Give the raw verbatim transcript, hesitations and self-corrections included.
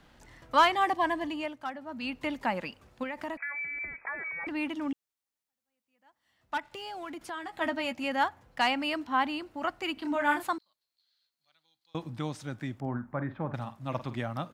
വയനാട് പനവല്ലിയിൽ കടുവ വീട്ടിൽ കയറി. പുഴക്കര വീടിനുള്ളിൽ പട്ടിയെ ഓടിച്ചാണ് കടുവ എത്തിയത്. കയമയും ഭാര്യയും പുറത്തിരിക്കുമ്പോഴാണ് സംഭവം. വനംവകുപ്പ് ഉദ്യോഗസ്ഥരെത്തി ഇപ്പോൾ പരിശോധന നടത്തുകയാണ്.